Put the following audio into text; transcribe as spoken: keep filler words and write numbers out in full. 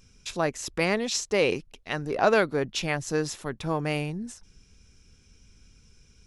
like Spanish steak and the other good chances for ptomaines.